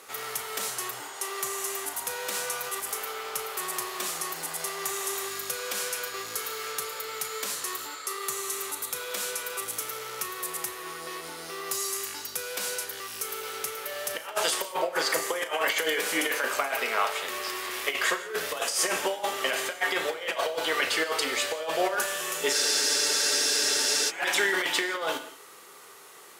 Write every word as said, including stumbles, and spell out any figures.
Is complete, I want to show you a few different clamping options. A crude but simple and effective way to hold your material to your spoil board is through your material and